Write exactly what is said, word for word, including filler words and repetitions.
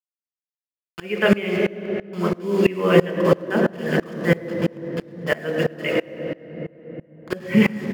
Yo también, como tú, vivo en la costa, en la costa de San Andrés. Entonces,